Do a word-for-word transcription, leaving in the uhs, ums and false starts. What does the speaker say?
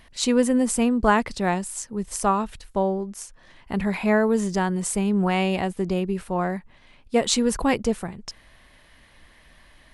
She was in the same black dress with soft folds, and her hair was done the same way as the day before, yet she was quite different.